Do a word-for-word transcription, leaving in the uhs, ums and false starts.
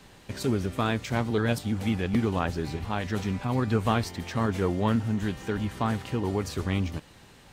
EXO is a five-traveler S U V that utilizes a hydrogen-powered device to charge a one hundred thirty-five kilowatt arrangement.